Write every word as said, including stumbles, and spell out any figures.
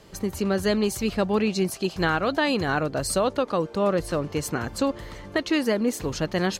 Vlasnicima zemlji svih aboriđinskih naroda i naroda s otoka u Torresovom tjesnacu, na čijoj zemlji slušate naš